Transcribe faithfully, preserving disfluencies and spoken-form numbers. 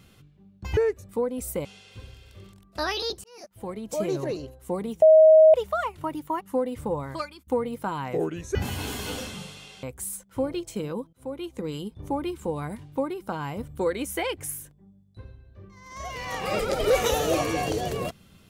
forty-six. forty-two. forty-two. forty-three. forty-three. forty-four. forty-four. forty-four. forty-five. forty-six. forty-two. forty-three. forty-four. forty-five. forty-six.